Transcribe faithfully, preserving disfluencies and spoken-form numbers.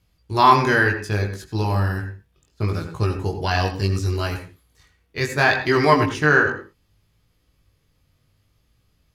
longer to explore some of the quote unquote wild things in life is that you're more mature